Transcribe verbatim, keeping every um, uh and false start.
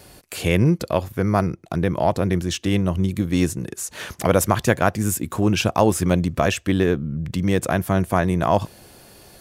kennt, auch wenn man an dem Ort, an dem sie stehen, noch nie gewesen ist. Aber das macht ja gerade dieses Ikonische aus. Ich meine, die Beispiele, die mir jetzt einfallen, fallen Ihnen auch